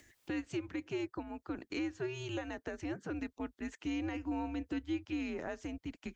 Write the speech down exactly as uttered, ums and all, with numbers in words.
Entonces siempre quedé como con eso y la natación son deportes que en algún momento llegué a sentir que